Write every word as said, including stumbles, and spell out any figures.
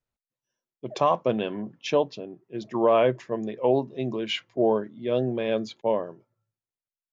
The toponym Chilton is derived from the Old English for "young man's farm".